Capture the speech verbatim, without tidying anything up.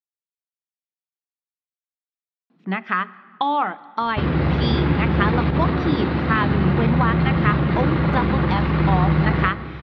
นะคะ R I P นะคะแล้วก็ขีดค่ะหรือเว้นวรรคนะคะ O double F off นะคะ